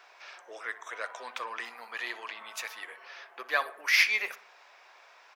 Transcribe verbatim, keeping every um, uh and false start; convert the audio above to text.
o che raccontano le innumerevoli iniziative. Dobbiamo uscire